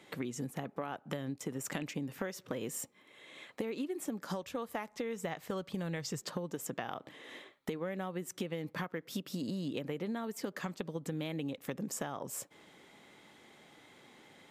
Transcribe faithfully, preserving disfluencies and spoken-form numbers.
reasons that brought them to this country in the first place. There are even some cultural factors that Filipino nurses told us about. They weren't always given proper P P E, and they didn't always feel comfortable demanding it for themselves.